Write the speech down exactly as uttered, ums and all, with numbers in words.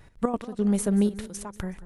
brought little Miss a meat for supper.